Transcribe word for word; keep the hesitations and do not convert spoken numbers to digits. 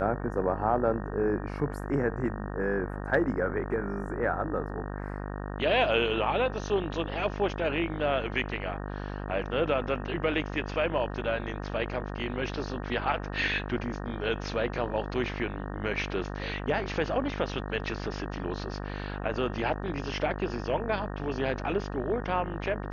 stark ist, aber Haaland äh, schubst eher den äh, Verteidiger weg. Also es ist eher andersrum. Ja, ja, also Haaland ist so ein, so ein ehrfurchterregender Wikinger. Halt, ne? Dann, dann überlegst dir zweimal, ob du da in den Zweikampf gehen möchtest und wie hart du diesen äh, Zweikampf auch durchführen möchtest. Ja, ich weiß auch nicht, was mit Manchester City los ist. Also die hatten diese starke Saison gehabt, wo sie halt alles geholt haben, Champions